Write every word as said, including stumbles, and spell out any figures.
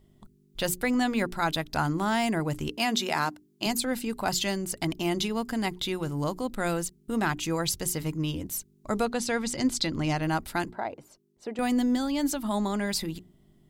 Just bring them your project online or with the Angie app, answer a few questions, and Angie will connect you with local pros who match your specific needs. Or book a service instantly at an upfront price. So join the millions of homeowners who